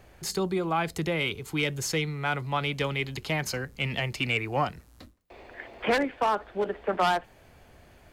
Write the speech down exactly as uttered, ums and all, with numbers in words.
would still be alive today if we had the same amount of money donated to cancer in nineteen eighty-one. Terry Fox would have survived